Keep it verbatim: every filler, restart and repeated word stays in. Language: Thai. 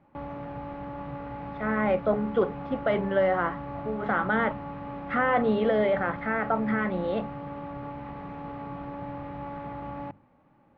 ใช่ตรงจุดที่เป็นเลยค่ะครูสามารถท่านี้เลยค่ะท่าต้องท่านี้